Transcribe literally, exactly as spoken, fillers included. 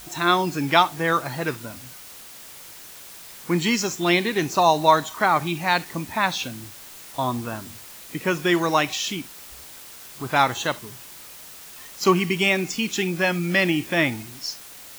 towns and got there ahead of them. When Jesus landed and saw a large crowd, he had compassion on them, because they were like sheep without a shepherd. So he began teaching them many things.